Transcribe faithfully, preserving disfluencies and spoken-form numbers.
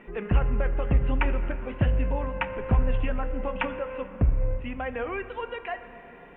Im Krankenberg verrätst du mir, du fick mich sechzig Bonus. Bekomm ne Stirnlacken vom Schulterzucken. Zieh meine Hülsenrunde ganz